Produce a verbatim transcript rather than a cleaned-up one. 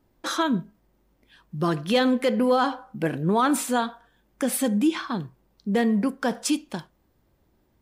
Bagian kedua bernuansa kesedihan dan duka cita.